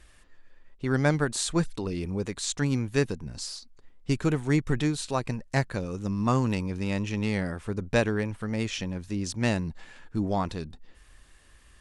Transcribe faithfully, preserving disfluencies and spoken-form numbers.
He remembered swiftly and with extreme vividness. He could have reproduced like an echo the moaning of the engineer for the better information of these men who wanted.